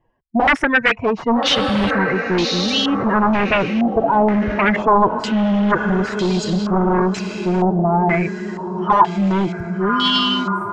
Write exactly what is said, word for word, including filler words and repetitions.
My summer vacation should be for a great read, and I don't know about you, but I am partial to mysteries and thrillers for my hot night reads.